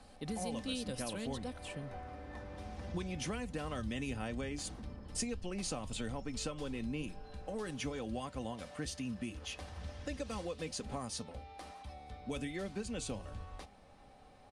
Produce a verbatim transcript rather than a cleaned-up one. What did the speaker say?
It is indeed a strange doctrine. When you drive down our many highways, see a police officer helping someone in need, or enjoy a walk along a pristine beach, think about what makes it possible. Whether you're a business owner,